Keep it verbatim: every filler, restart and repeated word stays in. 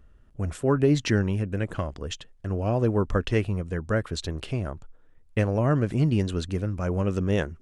When four days' journey had been accomplished, and while they were partaking of their breakfast in camp, an alarm of Indians was given by one of the men,